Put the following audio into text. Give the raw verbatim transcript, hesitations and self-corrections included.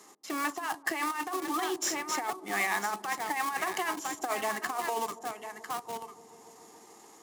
Şimdi mesela kayınvalidem buna hiç şey yapmıyor yani. Hatta kayınvalidem kendisi söylüyor. Yani kalk oğlum söylüyor. Yani kalk oğlum.